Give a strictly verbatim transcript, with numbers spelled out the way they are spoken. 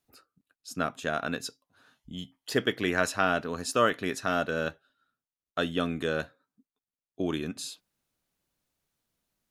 Snapchat, and it's typically has had, or historically it's had a a younger audience.